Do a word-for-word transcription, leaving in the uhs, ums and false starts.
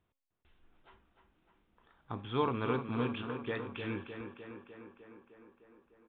обзор на ред меджик пять джи.